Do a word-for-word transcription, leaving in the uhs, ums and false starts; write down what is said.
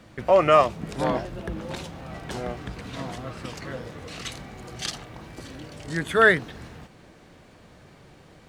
Oh no. No. No. Oh, that's okay. You trained?